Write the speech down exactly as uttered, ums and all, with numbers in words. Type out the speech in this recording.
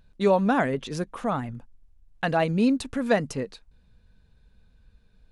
Your marriage is a crime, and I mean to prevent it.